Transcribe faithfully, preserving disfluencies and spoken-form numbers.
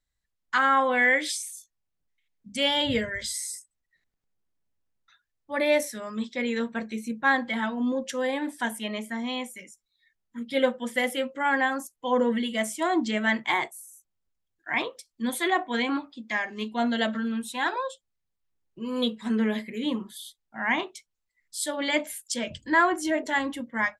hours, theirs. Por eso, mis queridos participantes, hago mucho énfasis en esas S, porque los possessive pronouns por obligación llevan S, right? No se la podemos quitar ni cuando la pronunciamos, ni cuando lo escribimos, all right? So let's check. Now it's your time to practice.